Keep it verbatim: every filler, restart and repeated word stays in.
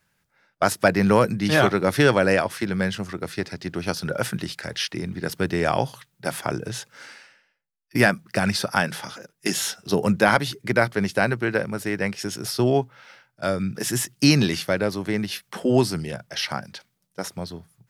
Was bei den Leuten, die ich ja. fotografiere, weil er ja auch viele Menschen fotografiert hat, die durchaus in der Öffentlichkeit stehen, wie das bei dir ja auch der Fall ist, ja gar nicht so einfach ist. So, und da habe ich gedacht, wenn ich deine Bilder immer sehe, denke ich, es ist so, ähm, es ist ähnlich, weil da so wenig Pose mir erscheint. Das mal so